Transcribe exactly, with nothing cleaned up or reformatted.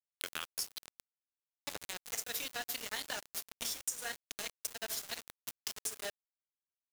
Erstmal vielen Dank für die Einladung. Für mich hier zu sein,